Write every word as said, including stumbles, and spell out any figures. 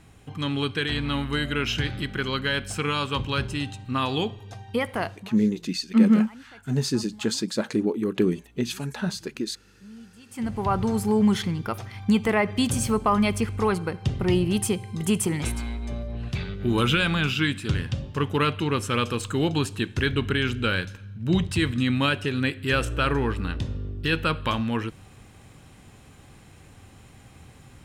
крупном лотерейном выигрыше и предлагает сразу оплатить налог? Это communities together, and this is just exactly what you're doing. It's fantastic. It's Не идите на поводу у злоумышленников, не торопитесь выполнять их просьбы, проявите бдительность. Уважаемые жители, прокуратура Саратовской области предупреждает: будьте внимательны и осторожны. Это поможет.